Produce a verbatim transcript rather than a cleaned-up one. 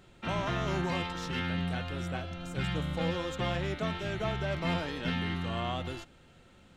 Oh, what sheep and cat was that? Says the foals right on the road, they're mine and me father's.